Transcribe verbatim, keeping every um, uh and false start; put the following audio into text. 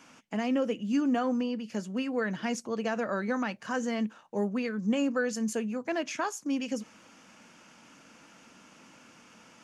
And I know that you know me because we were in high school together, or you're my cousin, or we're neighbors. And so you're going to trust me because